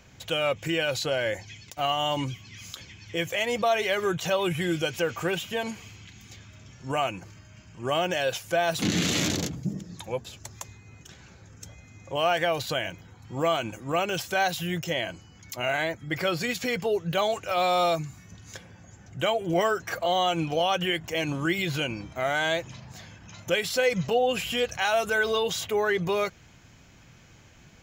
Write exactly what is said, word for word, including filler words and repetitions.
Just a P S A. Um, if anybody ever tells you that they're Christian, run. Run as fast as you can. Whoops. Well, like I was saying, run. Run as fast as you can. All right? Because these people don't, uh, don't work on logic and reason. All right? They say bullshit out of their little storybook.